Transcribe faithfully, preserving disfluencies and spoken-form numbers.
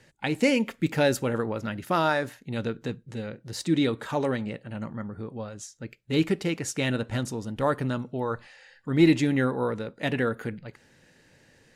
I think because whatever it was, ninety-five, you know, the, the the the studio coloring it, and I don't remember who it was, like they could take a scan of the pencils and darken them, or Romita Junior or the editor could like